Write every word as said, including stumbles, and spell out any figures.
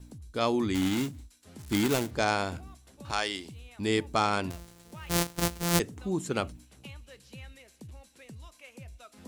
เกาหลีศรีลังกาไทยเนปาลเจ็ดผู้สนับ